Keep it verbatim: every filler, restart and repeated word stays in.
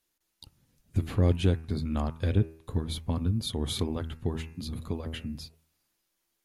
The project does not edit, correspondence or select portions of collections.